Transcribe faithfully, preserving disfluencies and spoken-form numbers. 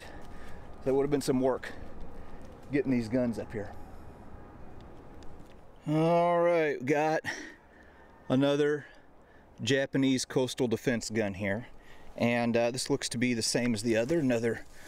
So it would have been some work getting these guns up here. All right, got another Japanese coastal defense gun here. And uh, this looks to be the same as the other, another